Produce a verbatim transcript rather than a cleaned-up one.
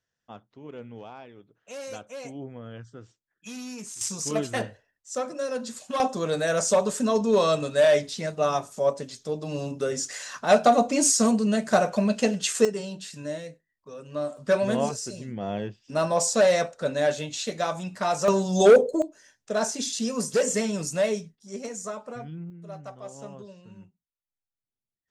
Ator, anuário É, da é, turma, essas isso, só que, coisas. só que não era de formatura, né? Era só do final do ano, né? Aí tinha lá a foto de todo mundo. Aí aí eu tava pensando, né, cara, como é que era diferente, né? Na- pelo menos Nossa, assim, demais. na nossa época, né? A gente chegava em casa louco pra assistir os desenhos, né? E, e rezar pra para Hum, estar passando nossa. um.